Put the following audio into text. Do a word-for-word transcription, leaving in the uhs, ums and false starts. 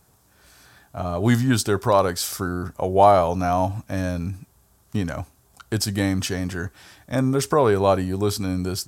Uh, we've used their products for a while now, and, you know, it's a game changer. And there's probably a lot of you listening to this